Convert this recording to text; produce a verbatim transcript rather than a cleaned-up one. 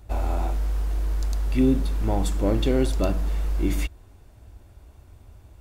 uh, good mouse pointers, but if